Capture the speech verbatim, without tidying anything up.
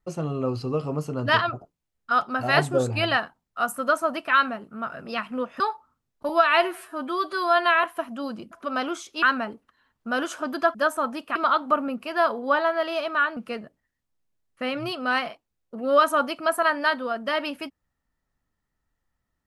مثلا لو صداقة مثلا لا م- تبقى اه ما فيهاش عدى ولا حاجة. مشكلة، اصل ده صديق عمل، ما يعني حدوده، هو عارف حدوده وانا عارفة حدودي، ملوش ايه عمل، ملوش حدودك، ده صديق ما اكبر من كده ولا انا ليا قيمة عن كده، فاهمني؟ ما هو صديق مثلا ندوة ده بيفيد